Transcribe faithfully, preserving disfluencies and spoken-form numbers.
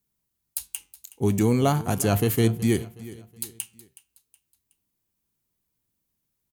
òjò ńlá àti afẹ́fẹ́ díẹ̀.